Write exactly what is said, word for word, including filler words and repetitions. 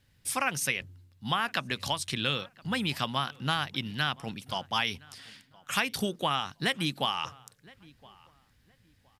ฝรั่งเศสมากับ The Cost Killer ไม่มีคำว่าหน้าอินหน้าพรหมอีกต่อไปใครถูกกว่าและดีกว่า